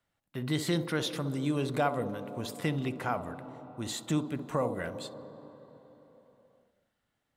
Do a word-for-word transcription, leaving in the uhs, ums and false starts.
The disinterest from the U S government was thinly covered with stupid programs